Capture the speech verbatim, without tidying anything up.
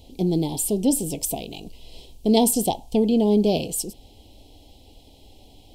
in the nest. So this is exciting. The nest is at thirty-nine days.